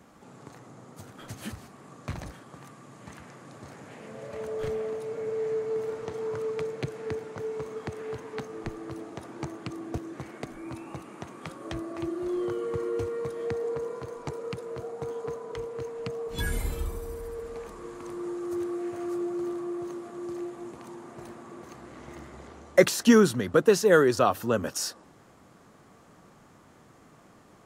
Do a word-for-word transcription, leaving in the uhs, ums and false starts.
Excuse me, but this area's off limits.